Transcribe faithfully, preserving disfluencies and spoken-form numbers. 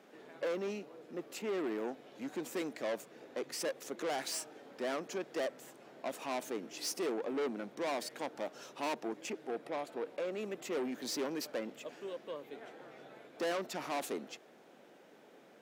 any material you can think of except for glass down to a depth of half inch. Steel, aluminium, brass, copper, hardboard, chipboard, plasterboard, any material you can see on this bench. Up to, up to half inch. Down to half inch.